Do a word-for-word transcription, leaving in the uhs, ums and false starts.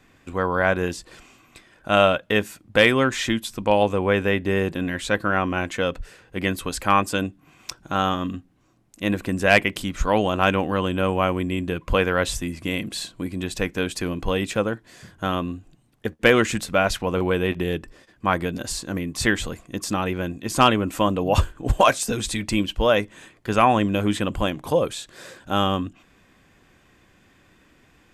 where we're at is uh, if Baylor shoots the ball the way they did in their second-round matchup against Wisconsin, um, and if Gonzaga keeps rolling, I don't really know why we need to play the rest of these games. We can just take those two and play each other. Um, if Baylor shoots the basketball the way they did, my goodness, I mean, seriously, it's not even it's not even fun to wa- watch those two teams play because I don't even know who's going to play them close. Um,